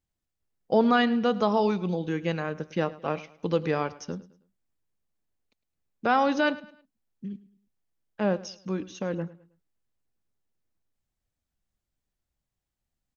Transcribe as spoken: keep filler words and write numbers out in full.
Online'da daha uygun oluyor genelde fiyatlar. Bu da bir artı. Ben o yüzden evet bu söyle.